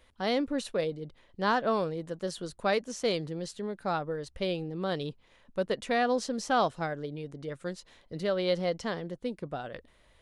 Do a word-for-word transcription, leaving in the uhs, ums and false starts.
I am persuaded not only that this was quite the same to Mister Micawber as paying the money, but that Traddles himself hardly knew the difference until he had had time to think about it.